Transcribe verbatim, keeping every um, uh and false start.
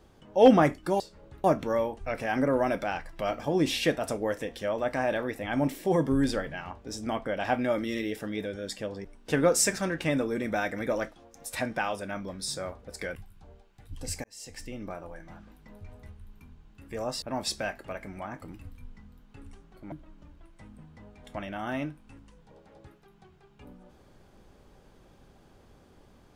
Oh my god. God, bro. Okay, I'm gonna run it back, but holy shit, that's a worth it kill. That guy had everything. I'm on four brews right now. This is not good. I have no immunity from either of those kills. Okay, we got six hundred K in the looting bag, and we got like ten thousand emblems, so that's good. This guy's sixteen, by the way, man. Feel us? I don't have spec, but I can whack him. Come on. twenty-nine.